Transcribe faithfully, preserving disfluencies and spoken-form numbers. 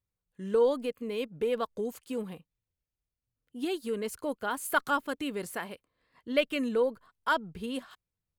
لوگ اتنے بے وقوف کیوں ہیں؟ یہ یونیسکو کا ثقافتی ورثہ ہے لیکن لوگ اب بھی